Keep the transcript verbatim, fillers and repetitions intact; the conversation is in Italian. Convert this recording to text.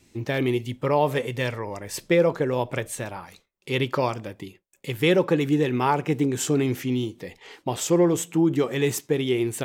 in termini di prove ed errore. Spero che lo apprezzerai. E ricordati, è vero che le vie del marketing sono infinite, ma solo lo studio e l'esperienza